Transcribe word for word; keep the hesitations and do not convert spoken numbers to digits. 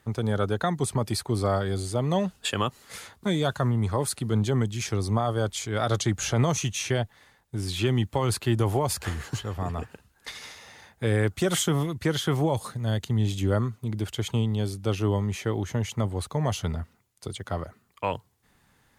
Antenie Radia Campus, Mati Skuza jest ze mną. Siema. No i ja, Kamil Michowski. Będziemy dziś rozmawiać, a raczej przenosić się z ziemi polskiej do włoskiej, proszę pana. Pierwszy, pierwszy Włoch, na jakim jeździłem. Nigdy wcześniej nie zdarzyło mi się usiąść na włoską maszynę. Co ciekawe. O.